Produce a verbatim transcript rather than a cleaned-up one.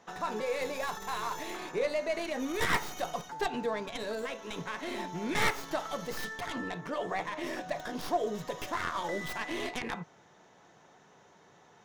Master of thundering and lightning, master of the Shekinah glory that controls the clouds and